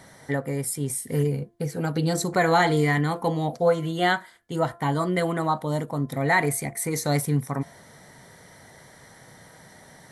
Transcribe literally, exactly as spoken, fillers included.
lo que decís, eh, es una opinión súper válida, ¿no? Como hoy día, digo, hasta dónde uno va a poder controlar ese acceso a esa información.